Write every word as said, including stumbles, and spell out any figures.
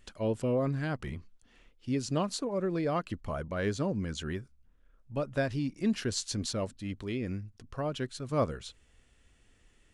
although unhappy, he is not so utterly occupied by his own misery, but that he interests himself deeply in the projects of others.